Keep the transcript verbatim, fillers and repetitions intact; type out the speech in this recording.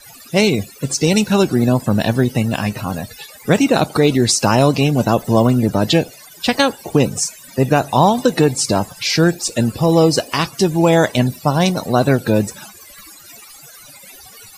Hey, it's Danny Pellegrino from Everything Iconic. Ready to upgrade your style game without blowing your budget? Check out Quids. They've got all the good stuff, shirts and polos, activewear, and fine leather goods.